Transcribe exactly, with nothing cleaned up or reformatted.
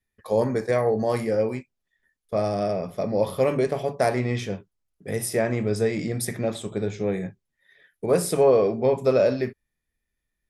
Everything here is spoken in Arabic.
القوام بتاعه ميه قوي. ف... فمؤخرا بقيت احط عليه نشا، بحيث يعني يبقى زي يمسك نفسه كده شويه. وبس ب- وبفضل اقلب